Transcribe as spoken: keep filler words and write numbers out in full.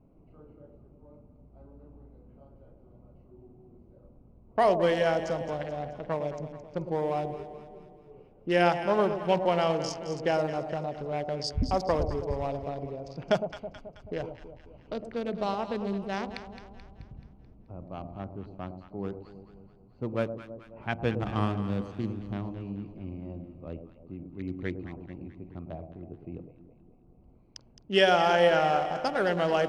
church back to the front. I remember him contacting, I'm not sure who was there. Probably, yeah, at some point, yeah. I probably had some, some poor wide. Yeah, I remember at one point I was I was gathering up, trying not to whack. I was I was probably three or four wide if I had to guess. Yeah. Let's go to Bob and then Zach. Uh, Bob Parker, Fox Sports. So what happened on the Stephen County, and like, were you pretty confident you could come back through the field? Yeah, I uh, I thought I ran my lights